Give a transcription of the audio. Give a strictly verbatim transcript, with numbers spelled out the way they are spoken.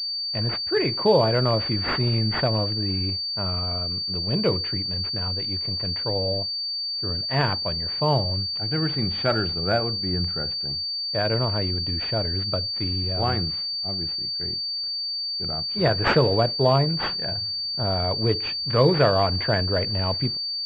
And it's pretty cool. I don't know if you've seen some of the, um, the window treatments now that you can control through an app on your phone. I've never seen shutters, though. That would be interesting. Yeah, I don't know how you would do shutters, but the... Um, blinds, obviously, great. Good option. Yeah, the silhouette blinds. Yeah. Uh, which, those are on trend right now. People